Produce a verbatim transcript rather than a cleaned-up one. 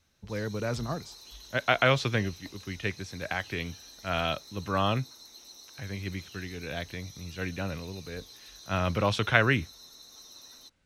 player, but as an artist. I, I also think if, if we take this into acting, uh, LeBron, I think he'd be pretty good at acting, and he's already done it a little bit. Uh, but also Kyrie.